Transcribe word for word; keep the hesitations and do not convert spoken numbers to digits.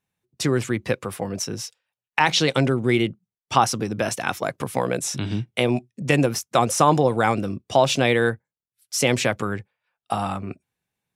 two or three Pitt performances. Actually underrated possibly the best Affleck performance. Mm-hmm. And then the, the ensemble around them, Paul Schneider, Sam Shepard, um,